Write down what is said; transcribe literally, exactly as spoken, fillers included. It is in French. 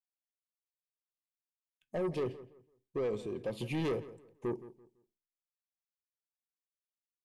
Ah ok. Ouais, c'est particulier. Faut-